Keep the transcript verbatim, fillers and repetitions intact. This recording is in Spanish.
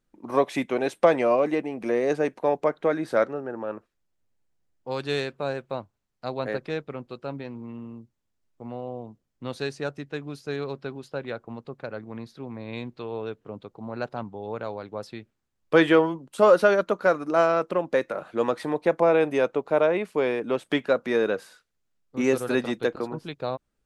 rockcito en español y en inglés, ahí como para actualizarnos, mi hermano. Oye, epa, epa, aguanta Eh, que de pronto también, como, no sé si a ti te guste o te gustaría como tocar algún instrumento, o de pronto como la tambora o algo así. Pues yo so- sabía tocar la trompeta. Lo máximo que aprendí a tocar ahí fue los picapiedras Uy, y pero la estrellita, trompeta es ¿cómo es? complicado.